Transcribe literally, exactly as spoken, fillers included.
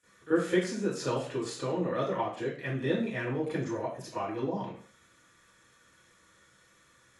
Or fixes itself to a stone or other object, and then the animal can draw its body along.